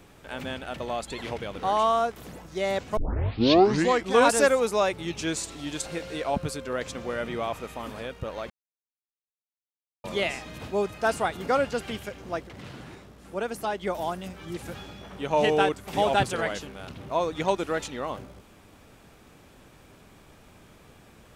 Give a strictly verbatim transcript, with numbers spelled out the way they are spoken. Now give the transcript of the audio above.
And then at the last hit, you hold the other direction. Uh, yeah, probably. Like, Lewis said it was like you just you just hit the opposite direction of wherever you are for the final hit, but like. Yeah, well, that's right. You gotta just be like, whatever side you're on, you f you hold hit that, hold that direction. That. Oh, you hold the direction you're on.